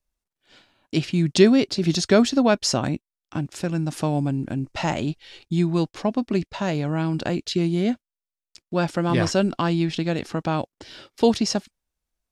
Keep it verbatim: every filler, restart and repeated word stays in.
If you do it, if you just go to the website and fill in the form and, and pay, you will probably pay around eighty a year. Where from Amazon, yeah. I usually get it for about forty-seven